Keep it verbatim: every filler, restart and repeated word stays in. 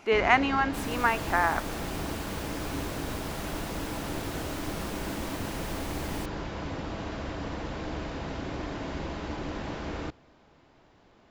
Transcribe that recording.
Did anyone see my cab?